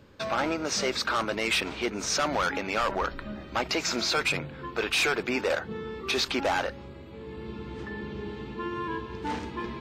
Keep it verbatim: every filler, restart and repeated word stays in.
Finding the safe's combination hidden somewhere in the artwork might take some searching, but it's sure to be there. Just keep at it.